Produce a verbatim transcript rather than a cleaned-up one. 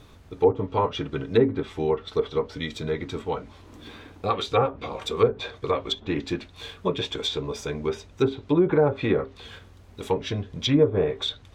The bottom part should have been at negative four, it's lifted up three to negative one. That was that part of it, but that was dated. We'll just do a similar thing with this blue graph here. The function g of x.